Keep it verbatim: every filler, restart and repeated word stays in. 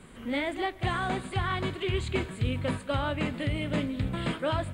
Не злякалися ні трішки ці казкові дивині.